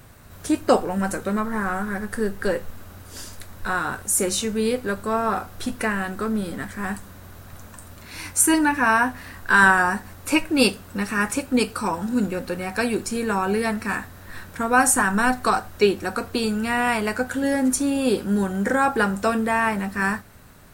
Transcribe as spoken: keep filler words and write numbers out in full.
ที่ตกลงมาจากต้นมะพร้าวนะคะก็คือเกิดเสียชีวิตแล้วก็พิการก็มีนะคะซึ่งนะคะเทคนิคนะคะเทคนิคของหุ่นยนต์ตัวนี้ก็อยู่ที่ล้อเลื่อนค่ะเพราะว่าสามารถเกาะติดแล้วก็ปีนง่ายแล้วก็เคลื่อนที่หมุนรอบลำต้นได้นะคะ